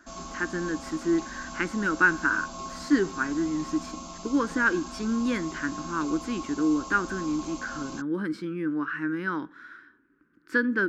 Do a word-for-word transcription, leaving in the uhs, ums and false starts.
他真的迟迟还是没有办法释怀这件事情。如果是要以经验谈的话，我自己觉得我到这个年纪，可能我很幸运，我还没有真的